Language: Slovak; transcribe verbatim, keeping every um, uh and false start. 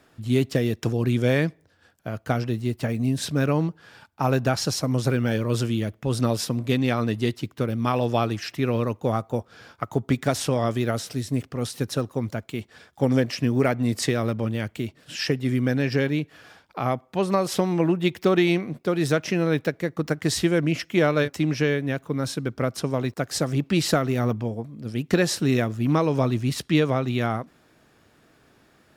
Dieťa je tvorivé, každé dieťa iným smerom, ale dá sa samozrejme aj rozvíjať. Poznal som geniálne deti, ktoré malovali v štyroch rokoch ako, ako Picasso a vyrastli z nich proste celkom takí konvenční úradníci alebo nejakí šediví manažéri. A poznal som ľudí, ktorí, ktorí začínali tak ako také sivé myšky, ale tým, že nejako na sebe pracovali, tak sa vypísali alebo vykresli a vymalovali, vyspievali a